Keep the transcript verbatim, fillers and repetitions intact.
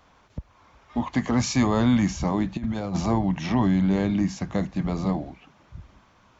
Ух ты, красивая Алиса. Ой, тебя зовут Джой или Алиса? Как тебя зовут?